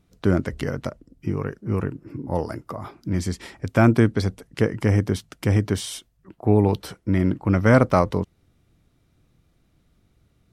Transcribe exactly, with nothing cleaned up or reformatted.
työntekijöitä juuri, juuri ollenkaan. Niin siis, että tämän tyyppiset ke- kehitys, kehityskulut, niin kun ne vertautuu